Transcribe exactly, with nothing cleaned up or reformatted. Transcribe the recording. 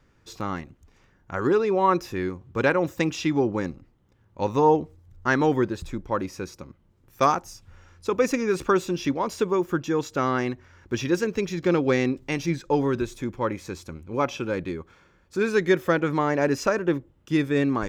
Stein. I really want to, but I don't think she will win. Although, I'm over this two-party system. Thoughts? So basically this person, she wants to vote for Jill Stein, but she doesn't think she's going to win, and she's over this two-party system. What should I do? So this is a good friend of mine. I decided to give in my